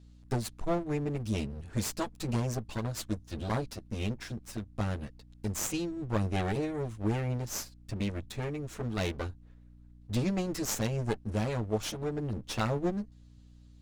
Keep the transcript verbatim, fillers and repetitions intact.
Those poor women again, who stopped to gaze upon us with delight at the entrance of Barnet, and seemed by their air of weariness to be returning from labour. Do you mean to say that they are washerwomen and charwomen?